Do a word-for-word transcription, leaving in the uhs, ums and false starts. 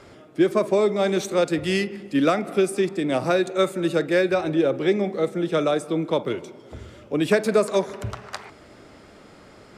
Wir verfolgen eine Strategie, die langfristig den Erhalt öffentlicher Gelder an die Erbringung öffentlicher Leistungen koppelt. Und ich hätte das auch